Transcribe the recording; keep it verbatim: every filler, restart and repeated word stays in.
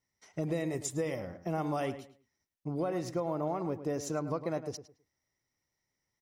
and then it's there. And I'm like, what is going on with this? And I'm looking at this.